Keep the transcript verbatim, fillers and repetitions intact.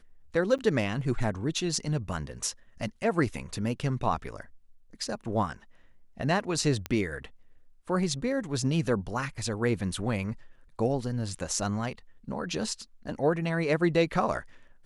There lived a man who had riches in abundance and everything to make him popular, except one, and that was his beard. For his beard was neither black as a raven's wing, golden as the sunlight, nor just an ordinary everyday color,